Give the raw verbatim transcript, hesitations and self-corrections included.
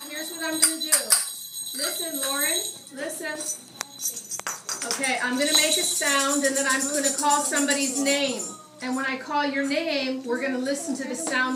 Here's what I'm going to do. Listen, Lauren. Listen. Okay, I'm going to make a sound, and then I'm going to call somebody's name. And when I call your name, we're going to listen to the sound.